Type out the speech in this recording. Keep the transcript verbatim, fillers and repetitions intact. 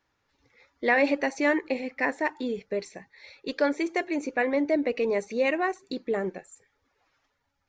La vegetación es escasa y dispersa, y consiste principalmente en pequeñas hierbas y plantas.